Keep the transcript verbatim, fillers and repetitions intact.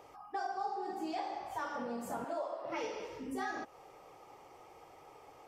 đầu câu thừa chia sau phần nhìn xóm lộ hay răng